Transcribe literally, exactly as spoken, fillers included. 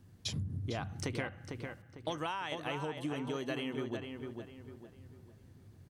Yeah, take care. Take care. Take care. All right. I hope you enjoyed that interview with